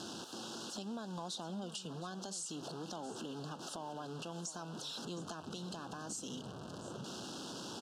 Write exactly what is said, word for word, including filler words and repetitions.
請問我想去荃灣德士古道聯合貨運中心，要搭邊架巴士？